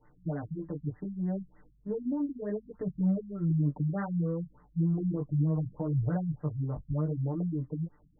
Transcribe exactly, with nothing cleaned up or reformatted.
a la gente que sigue, y el mundo del arte es un mundo vinculado, un mundo que no dejó los brazos en los peores momentos,